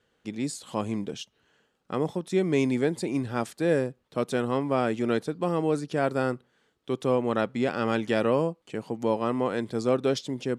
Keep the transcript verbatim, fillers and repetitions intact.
انگلیس خواهیم داشت. اما خب توی مین ایونت این هفته تاتنهام و یونایتد با هم بازی کردن، دو تا مربی عملگرا که خب واقعا ما انتظار داشتیم که